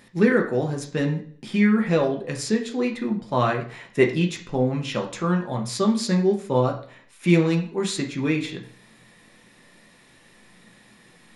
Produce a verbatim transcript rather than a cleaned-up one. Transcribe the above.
Lyrical has been here held essentially to imply that each poem shall turn on some single thought, feeling, or situation.